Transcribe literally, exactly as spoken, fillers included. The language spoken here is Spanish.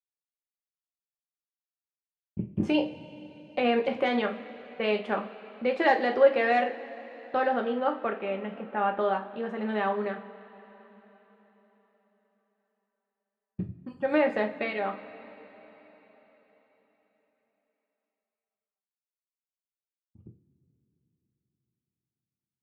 Sí, em, este año, de hecho. De hecho, la, la tuve que ver todos los domingos porque no es que estaba toda, iba saliendo de a una. Yo me desespero.